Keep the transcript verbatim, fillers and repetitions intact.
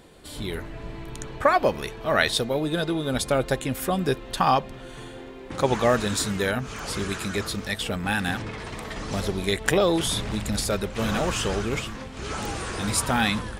here. Probably. Alright, so what we're gonna do, we're gonna start attacking from the top. A couple gardens in there. See if we can get some extra mana. Once we get close, we can start deploying our soldiers. And it's time